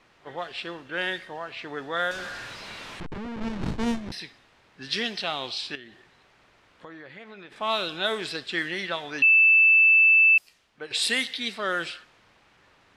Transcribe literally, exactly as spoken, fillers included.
or what she would drink, or what she would wear. The Gentiles see. For your heavenly Father knows that you need all these. But seek ye first